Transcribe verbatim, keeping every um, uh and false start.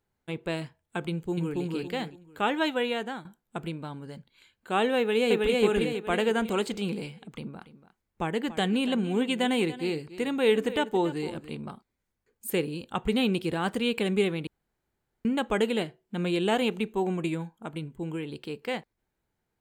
இப்ப அப்படின்னு பூங்குழலி கேட்க, கால்வாய் வழியாதான் அப்படின்பா அமுதன். கால்வாய் வழியா வழியா படகு தான் தொலைச்சிட்டீங்களே அப்படின்பா. படகு தண்ணீர்ல மூழ்கி தானே இருக்கு, திரும்ப எடுத்துட்டா போகுது அப்படின்பா. சரி, அப்படின்னா இன்னைக்கு ராத்திரியே கிளம்பிட வேண்டிய சின்ன படகுல நம்ம எல்லாரும் எப்படி போக முடியும் அப்படின்னு பூங்குழலி கேட்க,